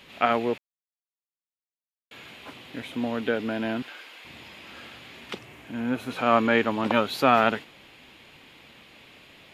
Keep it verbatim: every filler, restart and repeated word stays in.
I will. Here's some more dead men in. And this is how I made them on the other side.